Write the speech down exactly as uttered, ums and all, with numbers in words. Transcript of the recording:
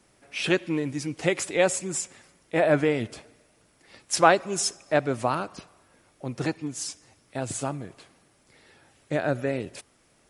Schritten in diesem Text. Erstens, er erwählt. Zweitens, er bewahrt. Und drittens, er sammelt. Er erwählt.